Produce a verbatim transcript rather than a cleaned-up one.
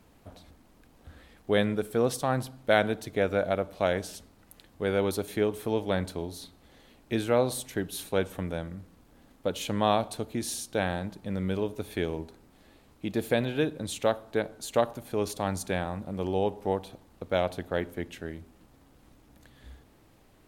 When the Philistines banded together at a place where there was a field full of lentils, Israel's troops fled from them, but Shammah took his stand in the middle of the field. He defended it and struck, da- struck the Philistines down, and the Lord brought about a great victory.